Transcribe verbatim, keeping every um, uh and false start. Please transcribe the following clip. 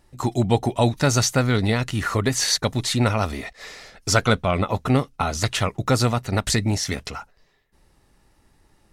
U boku auta zastavil nějaký chodec s kapucí na hlavě. Zaklepal na okno a začal ukazovat na přední světla.